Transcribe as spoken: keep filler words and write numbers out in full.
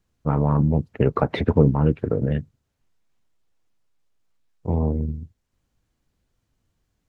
まあまあ持ってるかっていうところもあるけどね。うん。